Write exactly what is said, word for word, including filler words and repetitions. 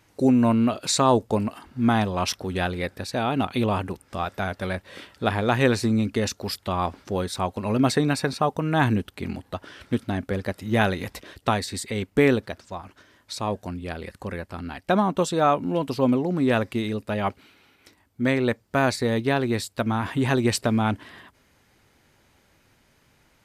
kunnon saukon mäenlaskujäljet ja se aina ilahduttaa, että ajattelee lähellä Helsingin keskustaa voi saukon, olen mä siinä sen saukon nähnytkin, mutta nyt näin pelkät jäljet, tai siis ei pelkät vaan saukon jäljet, korjataan näin. Tämä on tosiaan Luonto-Suomen lumijälki-ilta ja meille pääsee jäljestämään, jäljestämään